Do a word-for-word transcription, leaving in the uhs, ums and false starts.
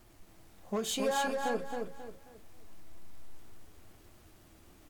Hoshiarpur.